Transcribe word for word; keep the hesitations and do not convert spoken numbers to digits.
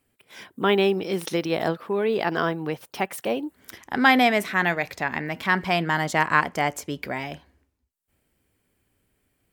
My name is Lydia El-Khoury and I'm with TextGain. And my name is Hannah Richter. I'm the campaign manager at Dare to be Grey.